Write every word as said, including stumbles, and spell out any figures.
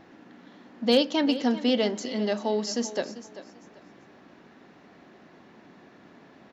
They can be confident in the whole system.